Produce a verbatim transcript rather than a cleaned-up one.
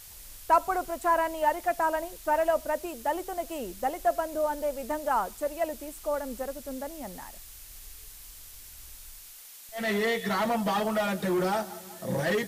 తప్పుడు ప్రచారాన్ని అరికట్టాలని త్వరలో ప్రతి దళితునికి దళిత బంధు అందే విధంగా చర్యలు తీసుకోవడం జరుగుతుందని అన్నారు. ఏ గ్రామం బాగుండాలంటే కూడా రైతు